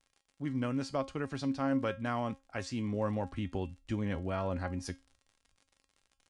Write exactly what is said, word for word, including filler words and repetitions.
we've known this about Twitter for some time, but now I see more and more people doing it well and having su